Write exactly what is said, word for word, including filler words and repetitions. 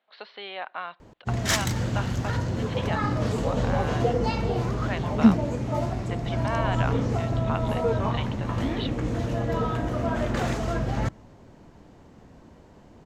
också se att, att mäta spasticitet då är själva det primära utfallet som dräkten säger.